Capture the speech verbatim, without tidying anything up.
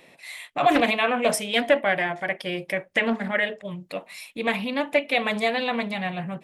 Vamos a imaginarnos lo siguiente para, para que captemos mejor el punto. Imagínate que mañana en la mañana en las noticias